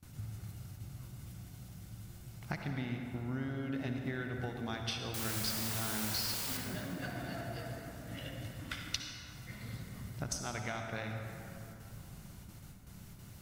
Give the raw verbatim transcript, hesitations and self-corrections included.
I can be rude and irritable to my children sometimes. That's not agape.